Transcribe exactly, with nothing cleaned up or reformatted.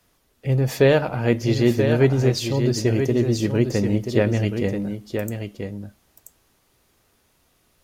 Hennefer a rédigé des novélisations de séries télévisées britanniques et américaines.